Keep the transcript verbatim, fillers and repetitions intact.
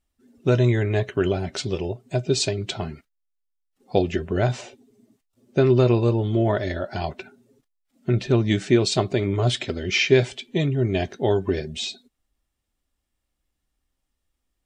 letting your neck relax a little at the same time. Hold your breath, then let a little more air out until you feel something muscular shift in your neck or ribs.